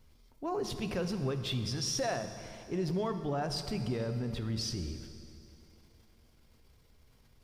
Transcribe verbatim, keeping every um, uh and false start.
Well, it's because of what Jesus said. It is more blessed to give than to receive.